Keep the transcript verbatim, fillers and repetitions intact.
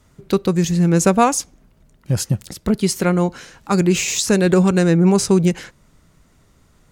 toto vyřizujeme za vás. Jasně. S protistranou a když se nedohodneme mimosoudně,